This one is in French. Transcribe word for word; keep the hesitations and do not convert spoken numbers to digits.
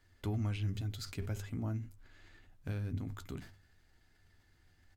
Moi, j'aime bien tout ce qui est patrimoine. Euh, donc,